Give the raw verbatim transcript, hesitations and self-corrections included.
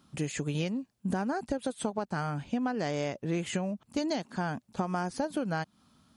주슈긴 다나 탭서 속바당 히말라야 리숑 테네칸 토마 산소나